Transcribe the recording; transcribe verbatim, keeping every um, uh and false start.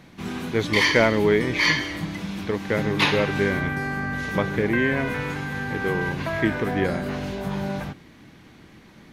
desbloccare o esce, troccare un lugar di batteria e do filtro di aria.